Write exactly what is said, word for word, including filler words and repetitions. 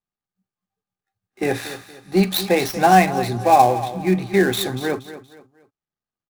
If Deep Space Nine was involved, you'd hear some real